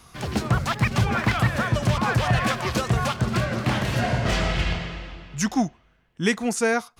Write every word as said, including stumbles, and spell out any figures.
Du coup, les concerts,